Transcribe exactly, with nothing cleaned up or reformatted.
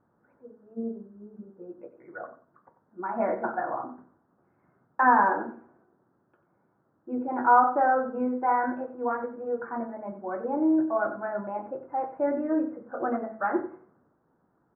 Really, really big victory rope. My hair is not that long. Um, you can also use them if you want to do kind of an Edwardian or romantic type hairdo. You could put one in the front